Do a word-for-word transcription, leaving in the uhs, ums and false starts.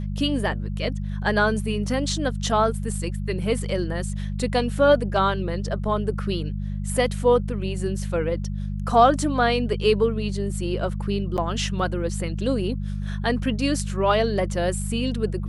King's Advocate, announced the intention of Charles the Sixth in his illness to confer the government upon the Queen, set forth the reasons for it, called to mind the able regency of Queen Blanche, mother of Saint Louis, and produced royal letters sealed with the